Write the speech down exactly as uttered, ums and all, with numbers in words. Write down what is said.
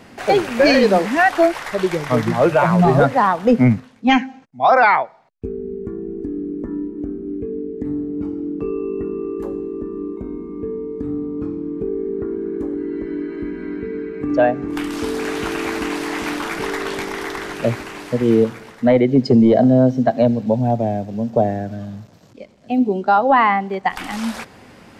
Cái gì đâu hả cô? Thôi bây giờ thôi, mở rào đi. Mở rào đi ừ. nha. Mở rào. Chào em. Đây, thế thì nay đến chương trình thì anh xin tặng em một bó hoa và một món quà mà... Dạ, em cũng có quà để tặng anh.